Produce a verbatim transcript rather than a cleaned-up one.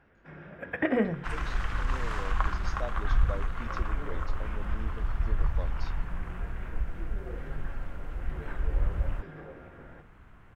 This area was established by Peter the Great on the Neva riverfront.